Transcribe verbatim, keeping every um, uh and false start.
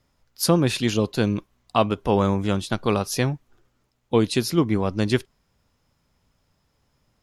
Co myślisz o tym, aby Połę wziąć na kolację? Ojciec lubi ładne dziewczyny.